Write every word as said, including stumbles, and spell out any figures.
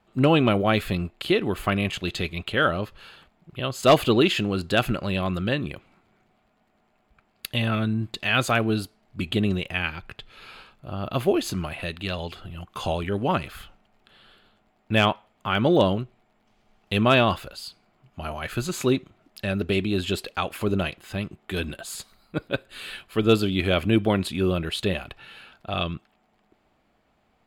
knowing my wife and kid were financially taken care of, you know, self-deletion was definitely on the menu. And as I was beginning the act, uh, a voice in my head yelled, you know, call your wife. Now, I'm alone in my office. My wife is asleep, and the baby is just out for the night. Thank goodness. For those of you who have newborns, you'll understand. Um,